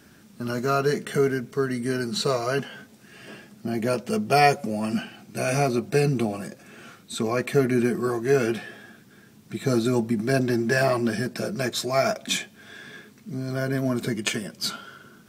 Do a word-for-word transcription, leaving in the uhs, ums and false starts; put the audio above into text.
and I got it coated pretty good inside. And I got the back one that has a bend on it, so I coated it real good because it'll be bending down to hit that next latch, and I didn't want to take a chance.